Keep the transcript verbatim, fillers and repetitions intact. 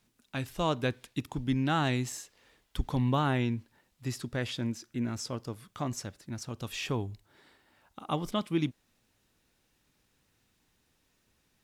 I thought that it could be nice to combine these two passions in a sort of concept, in a sort of show. I was not really